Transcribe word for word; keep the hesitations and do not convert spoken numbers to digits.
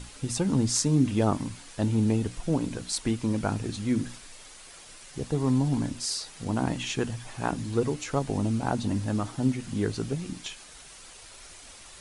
He certainly seemed young, and he made a point of speaking about his youth. Yet there were moments when I should have had little trouble in imagining him a hundred years of age.